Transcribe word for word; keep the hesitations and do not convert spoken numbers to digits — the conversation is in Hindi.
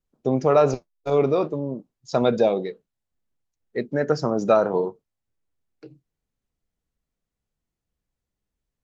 तुम थोड़ा जोर दो, तुम समझ जाओगे। इतने तो समझदार हो।